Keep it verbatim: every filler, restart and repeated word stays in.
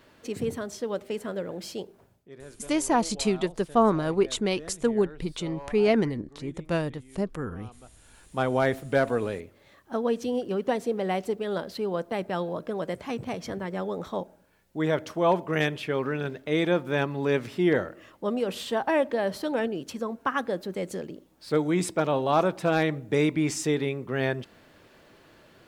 It's this attitude of the farmer which makes the wood pigeon preeminently the bird of February. My wife Beverly. 呃，我已经有一段时间没来这边了，所以我代表我跟我的太太向大家问候。We have twelve grandchildren, and eight of them live here. 我们有十二个孙儿女，其中八个住在这里。So we spent a lot of time babysitting grand.